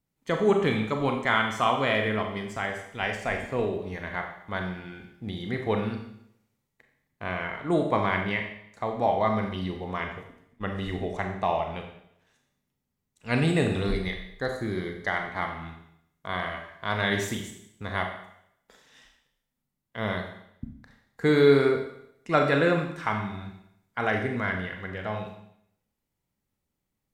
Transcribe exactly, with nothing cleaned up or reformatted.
จะพูดถึงกระบวนการ Software Development Life Cycle เนี่ยนะครับมันหนีไม่พ้นรูปประมาณนี้เขาบอกว่ามันมีอยู่ประมาณมันมีอยู่หกขั้นตอนนะอันที่หนึ่งเลยเนี่ยก็คือการทำอ่า analysis นะครับอ่าคือเราจะเริ่มทำอะไรขึ้นมาเนี่ยมันจะต้อง